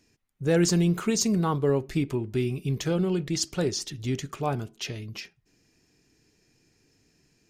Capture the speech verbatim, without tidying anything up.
There is an increasing number of people being internally displaced due to climate change.